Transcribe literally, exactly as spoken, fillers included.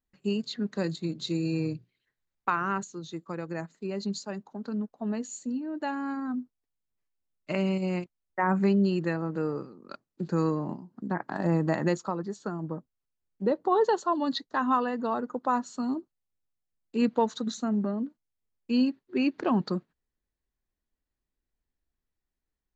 rítmica de, de passos, de coreografia, a gente só encontra no comecinho da, é, da avenida do, do- da, é, da, da escola de samba. Depois é só um monte de carro alegórico passando e o povo tudo sambando e, e pronto.